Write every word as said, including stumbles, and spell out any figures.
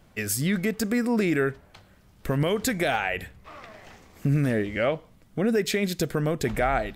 is you get to be the leader, promote to guide. There you go. When did they change it to promote to guide?